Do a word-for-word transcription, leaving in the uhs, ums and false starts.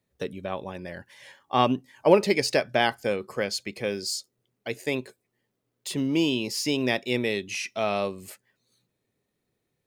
that you've outlined there. Um, I want to take a step back though, Chris, because I think to me, seeing that image of